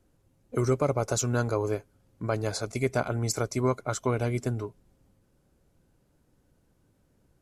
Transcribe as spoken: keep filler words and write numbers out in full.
Europar Batasunean gaude, baina zatiketa administratiboak asko eragiten du.